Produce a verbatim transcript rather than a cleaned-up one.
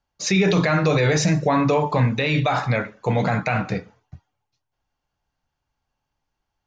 Sigue tocando de vez en cuando con Dave Wagner como cantante.